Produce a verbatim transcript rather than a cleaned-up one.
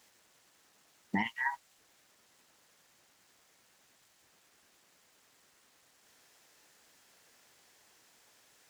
Đấy.